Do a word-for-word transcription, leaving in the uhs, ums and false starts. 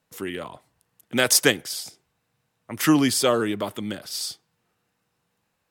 for y'all. And that stinks. I'm truly sorry about the mess.